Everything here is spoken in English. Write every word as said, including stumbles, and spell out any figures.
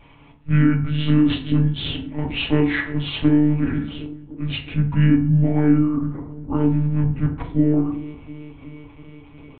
The existence of such facilities is to be admired rather than deplored.